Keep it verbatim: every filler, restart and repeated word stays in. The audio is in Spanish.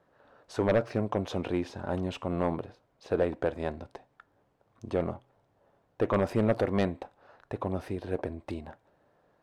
Sumar acción con sonrisa, años con nombres, será ir perdiéndote. Yo no. Te conocí en la tormenta, te conocí repentina.